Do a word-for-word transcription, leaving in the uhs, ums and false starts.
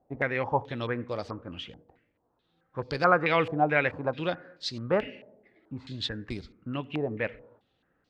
de ojos que no ven, corazón que no siente. Cospedal ha llegado al final de la legislatura sin ver y sin sentir. No quieren ver.